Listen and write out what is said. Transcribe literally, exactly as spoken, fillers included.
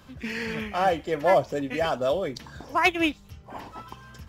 Ai, que bosta de piada, oi. Vai, Luiz.